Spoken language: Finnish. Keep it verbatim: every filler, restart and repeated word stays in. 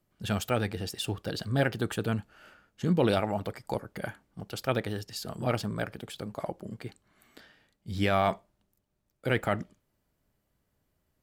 Se on strategisesti suhteellisen merkityksetön. Symboliarvo on toki korkea, mutta strategisesti se on varsin merkityksetön kaupunki. Ja Richard